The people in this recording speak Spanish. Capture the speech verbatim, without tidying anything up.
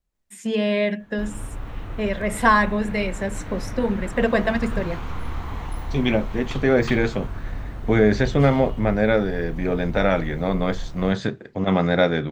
ciertos eh, rezagos de esas costumbres. Pero cuéntame tu historia. Sí, mira, de hecho te iba a decir eso. Pues es una mo- manera de violentar a alguien, ¿no? No es, no es una manera de